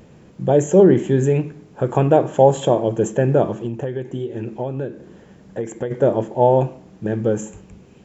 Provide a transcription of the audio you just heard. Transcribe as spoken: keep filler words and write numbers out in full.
By so refusing, her conduct falls short of the standard of integrity and honour expected of all members